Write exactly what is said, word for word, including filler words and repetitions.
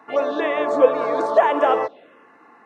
will live, will you stand up?